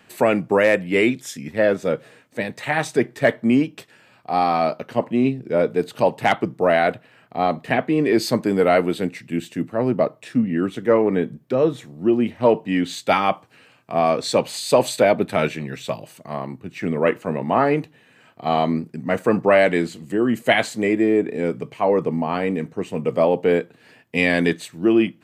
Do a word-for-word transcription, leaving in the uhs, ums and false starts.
friend Brad Yates. He has a fantastic technique, uh, a company uh, that's called Tap with Brad. Um, tapping is something that I was introduced to probably about two years ago, and it does really help you stop uh, self, self-sabotaging yourself, um, puts you in the right frame of mind. Um, my friend Brad is very fascinated in the power of the mind and personal development, and it's really